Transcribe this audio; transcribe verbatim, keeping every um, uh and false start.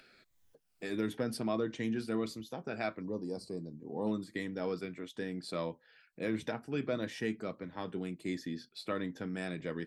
there's been some other changes. There was some stuff that happened really yesterday in the New Orleans game that was interesting. So there's definitely been a shakeup in how Dwayne Casey's starting to manage everything.